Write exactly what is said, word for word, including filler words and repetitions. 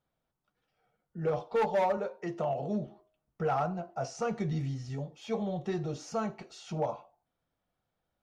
Leur corolle est en roue, plane, à cinq divisions, surmontée de cinq soies.